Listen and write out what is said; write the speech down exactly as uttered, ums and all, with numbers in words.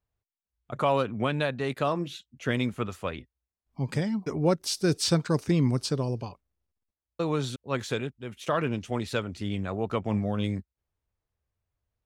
I call it When That Day Comes, Training for the Fight. Okay. What's the central theme? What's it all about? It was, like I said, it, it started in twenty seventeen. I woke up one morning